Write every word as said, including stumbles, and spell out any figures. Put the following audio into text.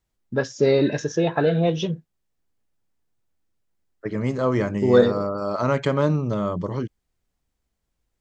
بس الاساسيه حاليا هي الجيم. ده جميل قوي يعني. و آه، انا كمان آه، بروح